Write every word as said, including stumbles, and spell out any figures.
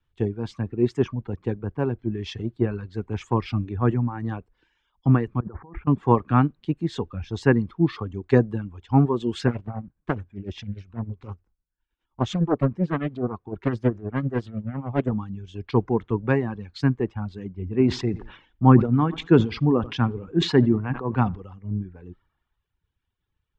Vesznek részt és mutatják be településeik jellegzetes farsangi hagyományát, amelyet majd a farsang farkán Kiki szokása szerint húshagyó kedden vagy hamvazó szerdán településén is bemutat. A szombaton tizenegy órakor kezdődő rendezvényen a hagyományőrző csoportok bejárják Szentegyháza egy-egy részét, majd a nagy közös mulatságra összegyűlnek a Gábor Áron művelők.